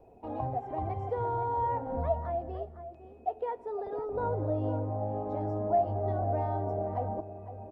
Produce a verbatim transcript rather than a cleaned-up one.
Best friend next door. Hi, Ivy. It gets a little lonely.